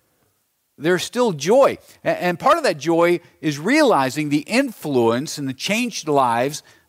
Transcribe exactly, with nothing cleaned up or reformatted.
There's still joy. And part of that joy is realizing the influence and the changed lives